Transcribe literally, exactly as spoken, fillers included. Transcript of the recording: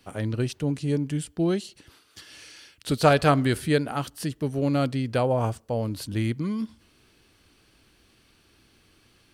Einrichtung hier in Duisburg. Zurzeit haben wir vierundachtzig Bewohner, die dauerhaft bei uns leben.